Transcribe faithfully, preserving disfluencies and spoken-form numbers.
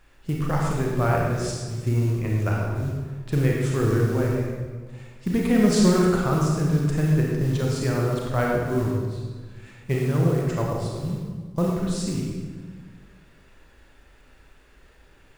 He profited by this being invalid to make further way. He became a sort of constant attendant in Josiana's private rooms, in no way troublesome, unperceived.